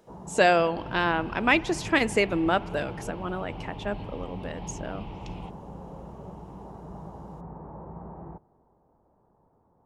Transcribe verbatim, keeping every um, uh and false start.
So um, I might just try and save him up though, because I want to like catch up a little bit. So.